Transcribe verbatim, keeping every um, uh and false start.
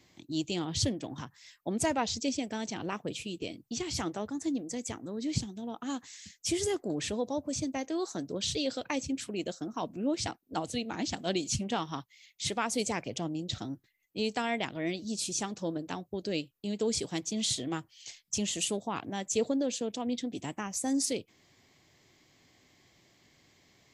一定要慎重哈。我们再把时间线刚刚讲拉回去一点，一下想到刚才你们在讲的，我就想到了啊，其实在古时候包括现代都有很多事业和爱情处理的很好，比如我想脑子里马上想到李清照哈，十八岁嫁给赵明诚，因为当然两个人意趣相投，门当户对，因为都喜欢金石嘛，金石书画。那结婚的时候赵明诚比他大三岁，